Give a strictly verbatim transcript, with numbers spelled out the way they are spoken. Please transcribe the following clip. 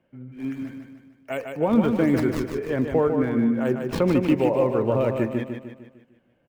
I, one of the things that's important, and I, so many people overlook, it, it,